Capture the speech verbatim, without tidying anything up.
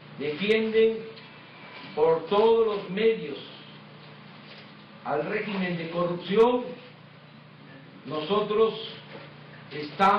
defienden por todos los medios al régimen de corrupción. Nosotros estamos